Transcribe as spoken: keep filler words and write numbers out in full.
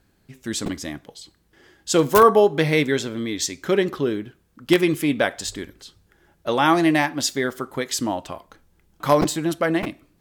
through some examples. So verbal behaviors of immediacy could include giving feedback to students, allowing an atmosphere for quick small talk, calling students by name,